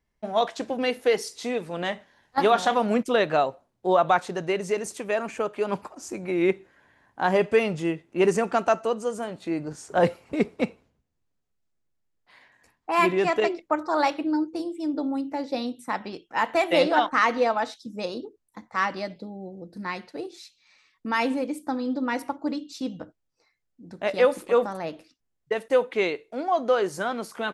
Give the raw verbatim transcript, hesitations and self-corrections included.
um rock tipo meio festivo, né? E eu Aham. achava muito legal o- a batida deles e eles tiveram um show que eu não consegui ir. Arrependi. E eles iam cantar todas as antigas. Aí É, aqui queria até ter. que Porto Alegre não tem vindo muita gente, sabe? Até Tem, veio a não. Tária, eu acho que veio, a Tária do, do Nightwish, mas eles estão indo mais para Curitiba do É, que eu, aqui Porto eu Alegre. deve ter o quê? Um ou dois anos que uma